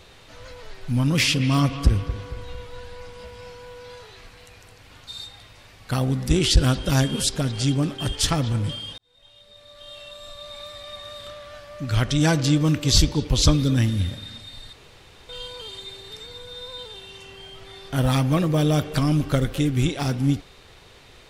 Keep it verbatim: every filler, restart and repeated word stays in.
मनुष्य मात्र का उद्देश्य रहता है कि उसका जीवन अच्छा बने। घटिया जीवन किसी को पसंद नहीं है। रावण वाला काम करके भी आदमी